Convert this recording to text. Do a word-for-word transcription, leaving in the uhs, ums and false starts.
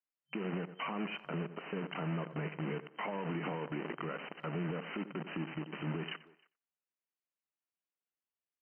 doing it punch and at the same time not making it horribly, horribly aggressive. I think there are frequencies which, in which